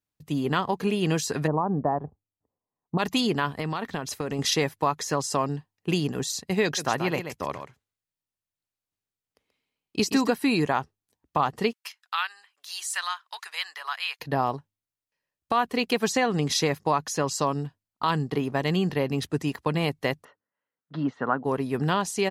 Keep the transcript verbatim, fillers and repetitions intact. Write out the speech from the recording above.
Martina och Linus Velander. Martina är marknadsföringschef på Axelsson. Linus är högstadielektor. I stuga fyra, Patrik, Ann, Gisela och Vendela Ekdal. Patrik är försäljningschef på Axelsson. Ann driver en inredningsbutik på nätet. Gisela går i gymnasiet